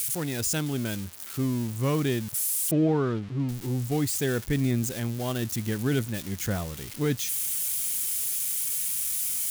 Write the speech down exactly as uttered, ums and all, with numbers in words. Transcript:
California assemblymen who voted for, who, who voiced their opinions and wanted to get rid of net neutrality, which